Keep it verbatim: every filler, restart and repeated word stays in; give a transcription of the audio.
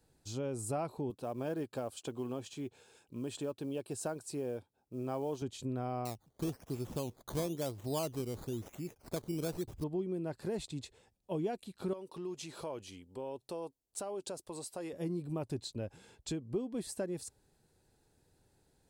że Zachód, Ameryka w szczególności myśli o tym, jakie sankcje nałożyć na tych, którzy są w kręgach władzy rosyjskich. W takim razie spróbujmy nakreślić, o jaki krąg ludzi chodzi, bo to cały czas pozostaje enigmatyczne. Czy byłbyś w stanie